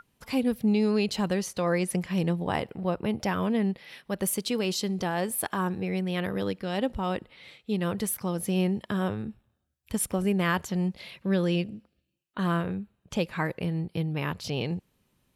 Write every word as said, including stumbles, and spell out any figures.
kind of knew each other's stories and kind of what, what went down and what the situation does. Um, Mary and Leanne are really good about, you know, disclosing, um, disclosing that and really, um, take heart in, in matching